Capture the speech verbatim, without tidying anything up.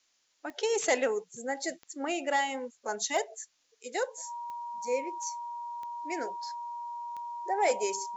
Окей, салют. Значит, мы играем в планшет. Идет девять минут. Давай десять.